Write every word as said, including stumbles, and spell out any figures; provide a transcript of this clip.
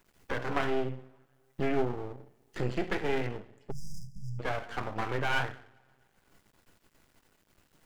แต่ทำไมอยู่ๆถึงคิดไปเองจะทำออกมาไม่ได้